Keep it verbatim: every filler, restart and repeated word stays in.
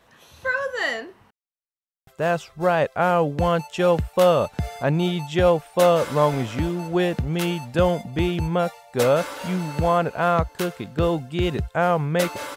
Frozen! That's right, I want your fur. I need your fur, long as you with me, don't be mucker. You want it, I'll cook it, go get it, I'll make it.